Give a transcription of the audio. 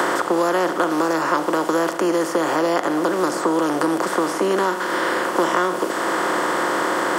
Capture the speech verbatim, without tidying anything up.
wareer dhan male waxaan ku dhaw qudaartayda sahala an bal masuuran gam ku soo siina waxaan